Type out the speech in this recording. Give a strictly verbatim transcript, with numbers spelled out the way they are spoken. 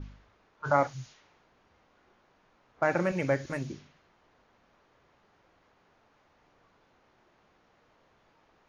Spiderman नहीं, Batman की।